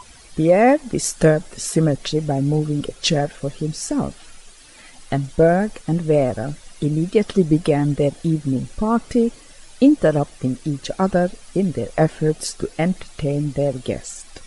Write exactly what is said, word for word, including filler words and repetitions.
Pierre disturbed the symmetry by moving a chair for himself, and Berg and Vera immediately began their evening party, interrupting each other in their efforts to entertain their guest.